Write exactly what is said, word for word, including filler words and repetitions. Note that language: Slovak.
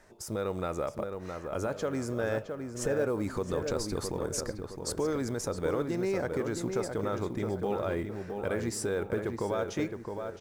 smerom na západ. A začali sme severovýchodnou časťou Slovenska. Spojili sme sa dve rodiny a keďže súčasťou nášho tímu bol aj režisér Peťo Kováčik,